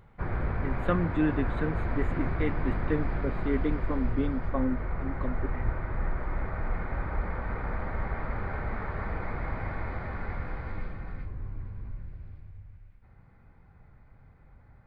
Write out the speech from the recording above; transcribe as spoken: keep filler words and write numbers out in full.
In some jurisdictions, this is a distinct proceeding from being found incompetent.